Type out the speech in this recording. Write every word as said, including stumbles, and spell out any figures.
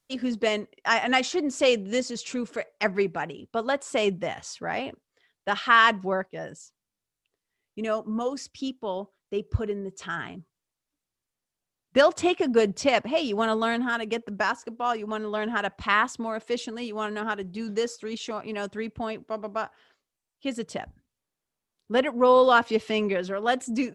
who's been, I, and I shouldn't say this is true for everybody, but let's say this, right? The hard work is, you know, most people, they put in the time. They'll take a good tip. Hey, you want to learn how to get the basketball? You want to learn how to pass more efficiently? You want to know how to do this three short, you know, three point, blah, blah, blah. Here's a tip. Let it roll off your fingers, or let's do,